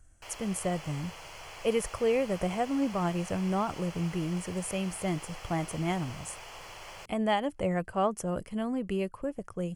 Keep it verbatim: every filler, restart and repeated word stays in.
It's been said then, it is clear that the heavenly bodies are not living beings in the same sense as plants and animals, and that if they are called so, it can only be equivocally